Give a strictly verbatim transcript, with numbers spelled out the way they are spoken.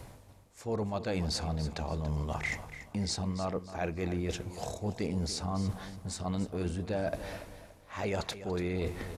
Formada insan imtihan olunurlar. İnsanlar fərq eləyir. Xud insan, insanın özü də həyat boyu